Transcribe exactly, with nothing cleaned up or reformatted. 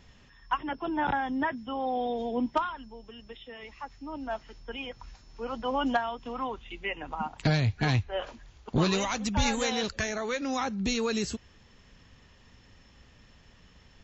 احنا كنا ندوا ونطالبوا باش يحسنوا لنا في الطريق ويردوا لنا اوتورود في بالنا مع اي اي واللي وعد به والي القيروان وعد به والي